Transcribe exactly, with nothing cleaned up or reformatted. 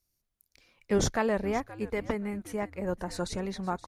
Euskal Herriak independentziak edota sozialismoak